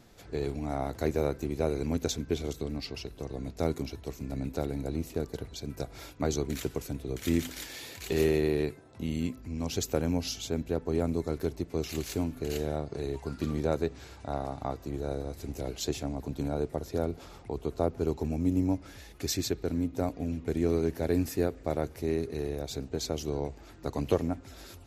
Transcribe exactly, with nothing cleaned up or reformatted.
eh, unha caída de actividade de moitas empresas do noso sector do metal, que é un sector fundamental en Galicia, que representa máis do vinte por cento do P I B, eh, e nos estaremos sempre apoiando calquer tipo de solución que dé eh, continuidade á, á actividade da central, sexa unha continuidade parcial ou total, pero como mínimo que si se permita un período de carencia para que eh, as empresas do, da contorna